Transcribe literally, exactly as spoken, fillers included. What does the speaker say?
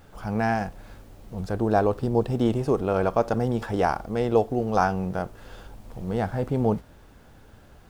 ครั้งหน้าผมจะดูแลรถพี่มุดให้ดีที่สุดเลยแล้วก็จะไม่มีขยะไม่รกรุงรังแต่ผมไม่อยากให้พี่มุด